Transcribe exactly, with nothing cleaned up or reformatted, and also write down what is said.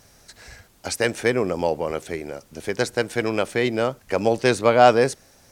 Estem fent una molt bona feina. De fet, estem fent una feina que moltes vegades